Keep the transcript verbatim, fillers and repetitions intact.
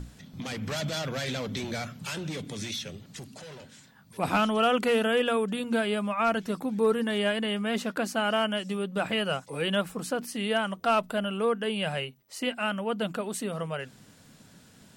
my brother Raila Odinga and the opposition to call off. waxaan walaalkay Raila Odinga iyo mucaaradka ku boorinayaa inay meesha ka saaraan dibadbaxyada oo inay fursad siiyaan qaabkan loo dhan yahay si aan wadanka u sii horumarin.